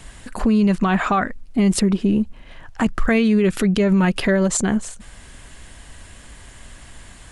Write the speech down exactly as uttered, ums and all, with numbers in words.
"Queen of my heart," answered he, "I pray you to forgive my carelessness."